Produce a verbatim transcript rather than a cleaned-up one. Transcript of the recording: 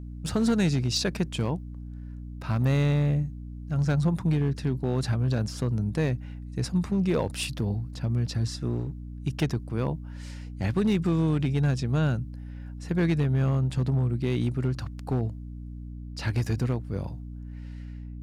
선선해지기 시작했죠. 밤에 항상 선풍기를 틀고 잠을 잤었는데 이제 선풍기 없이도 잠을 잘 수 있게 됐고요. 얇은 이불이긴 하지만 새벽이 되면 저도 모르게 이불을 덮고 자게 되더라고요.